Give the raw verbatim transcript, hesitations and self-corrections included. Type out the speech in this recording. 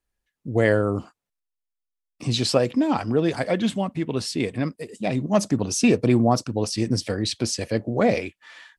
where he's just like, no, I'm really, I, I just want people to see it. And I'm, yeah, he wants people to see it, but he wants people to see it in this very specific way.